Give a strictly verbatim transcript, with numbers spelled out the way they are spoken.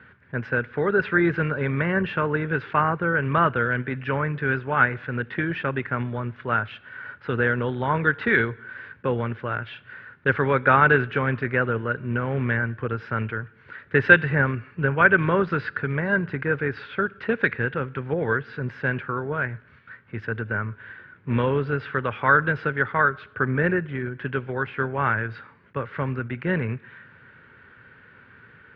and said, "For this reason a man shall leave his father and mother and be joined to his wife, and the two shall become one flesh. So they are no longer two, but one flesh. Therefore what God has joined together, let no man put asunder." They said to him, "Then why did Moses command to give a certificate of divorce and send her away?" He said to them, "Moses, for the hardness of your hearts, permitted you to divorce your wives, but from the beginning